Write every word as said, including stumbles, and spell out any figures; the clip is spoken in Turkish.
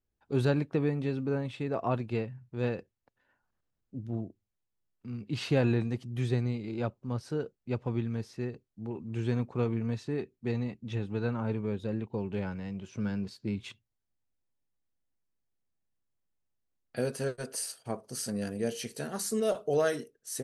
Özellikle beni cezbeden şey de Ar-Ge ve bu m, iş yerlerindeki düzeni yapması, yapabilmesi, bu düzeni kurabilmesi beni cezbeden ayrı bir özellik oldu yani endüstri mühendisliği için. Evet evet haklısın yani gerçekten. Aslında olay